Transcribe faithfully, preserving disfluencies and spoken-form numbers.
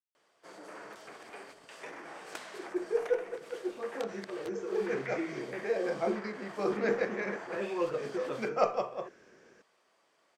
What kind of people are this? Hungry people. No.